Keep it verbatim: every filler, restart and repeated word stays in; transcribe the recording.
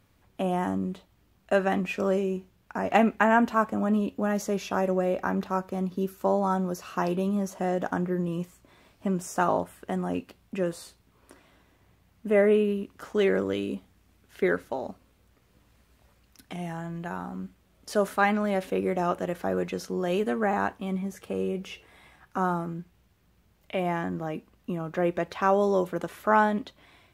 and eventually, I, I'm, and I'm talking, when he, when I say shied away, I'm talking he full on was hiding his head underneath himself, and like, just very clearly fearful. And, um, so finally I figured out that if I would just lay the rat in his cage, um, and like, you know, drape a towel over the front,